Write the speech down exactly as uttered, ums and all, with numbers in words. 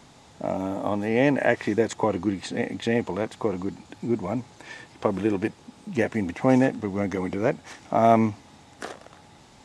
uh, on the end. Actually, that's quite a good ex example. That's quite a good good one. Probably a little bit gap in between that, but we won't go into that. Um,